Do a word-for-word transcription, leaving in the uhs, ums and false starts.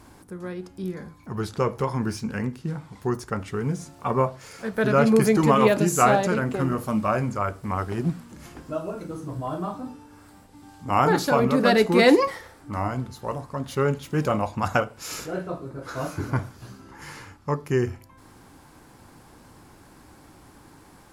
The right ear. Aber ich glaube doch ein bisschen eng hier, obwohl es ganz schön ist. Aber vielleicht gehst du mal auf die Seite, dann können wir von beiden Seiten mal reden. Na, wollt ihr das nochmal machen? Nein, well, das war nur ganz gut. Again? Nein, das war doch ganz schön. Später nochmal. Ja, ich glaube, das hat Spaß gemacht. Okay.